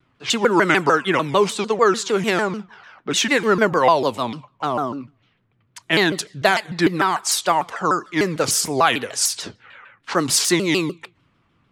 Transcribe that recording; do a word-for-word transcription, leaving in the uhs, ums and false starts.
She would remember, you know, most of the words to him, but she didn't remember all of them. Um, and that did not stop her in the slightest from singing